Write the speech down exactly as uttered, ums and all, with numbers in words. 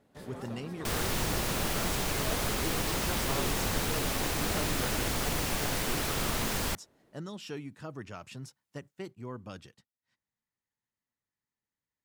With the name your and they'll show you coverage options that fit your budget.